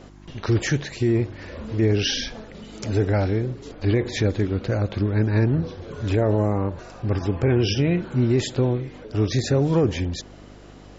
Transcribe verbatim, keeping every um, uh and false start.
Króciutki wiersz Zegary, dyrekcja tego teatru N N działa bardzo prężnie i jest to rocznica urodzin.